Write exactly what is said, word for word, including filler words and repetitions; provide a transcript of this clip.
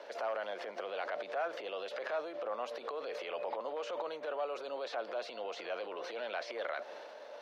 Está ahora en el centro de la capital, cielo despejado y pronóstico de cielo poco nuboso con intervalos de nubes altas y nubosidad de evolución en la sierra.